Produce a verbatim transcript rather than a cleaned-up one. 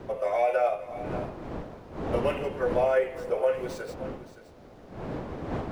wa ta'ala, the one who provides, the one who sustains.